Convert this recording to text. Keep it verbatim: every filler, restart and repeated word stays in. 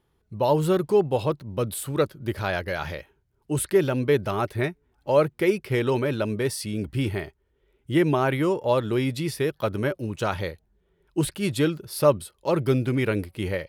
Bowser کو بہت بدصورت دکھایا گیا ہے۔ اس کے لمبے دانت ہیں اور کئی کھیلوں میں لمبے سینگ بھی ہیں۔ یہ ماریو اور لویجی سے قد میں اونچا ہے۔ اس کی جلد سبز اور گندمی رنگ کی ہے۔